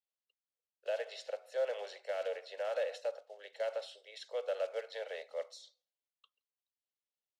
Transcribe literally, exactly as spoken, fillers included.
La registrazione musicale originale è stata pubblicata su disco dalla Virgin Records.